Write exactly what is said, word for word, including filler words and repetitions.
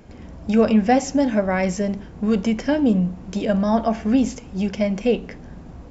Your investment horizon would determine the amount of risk you can take.